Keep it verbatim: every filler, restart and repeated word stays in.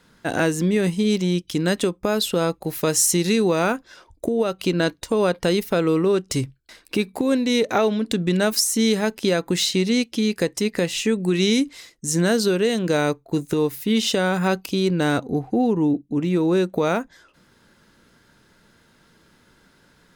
Azimio hili kinachopaswa kufasiriwa kuwa kinatoa taifa lolote, kikundi au mtu binafsi haki ya kushiriki katika shughuli zinazolenga kudhoofisha haki na uhuru uliowekwa